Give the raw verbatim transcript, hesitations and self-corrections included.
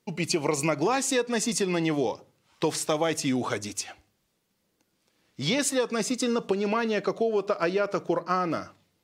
вступите в разногласие относительно него, то вставайте и уходите. Если относительно понимания какого-то аята Корана